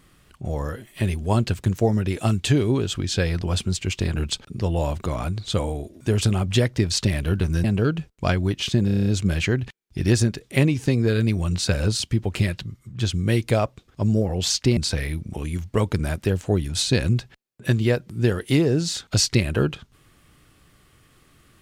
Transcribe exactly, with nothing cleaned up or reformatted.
or any want of conformity unto, as we say in the Westminster Standards, the law of God. So there's an objective standard, and the standard by which sin is measured. It isn't anything that anyone says. People can't just make up a moral standard and say, well, you've broken that, therefore you've sinned. And yet there is a standard.